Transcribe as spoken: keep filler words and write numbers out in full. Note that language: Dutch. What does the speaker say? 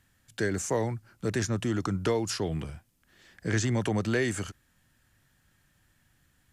Telefoon, dat is natuurlijk een doodzonde. Er is iemand om het leven